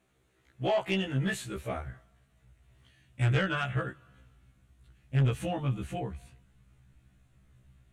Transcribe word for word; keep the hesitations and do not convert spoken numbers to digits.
walking in the midst of the fire, and they're not hurt. And the form of the fourth